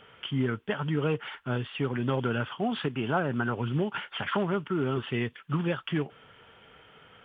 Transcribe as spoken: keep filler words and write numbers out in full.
qui euh, perdurait euh, sur le nord de la France, et bien là, malheureusement, ça change un peu. Hein, c'est l'ouverture